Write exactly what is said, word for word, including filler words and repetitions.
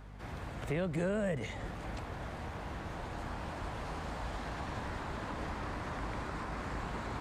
Feel good.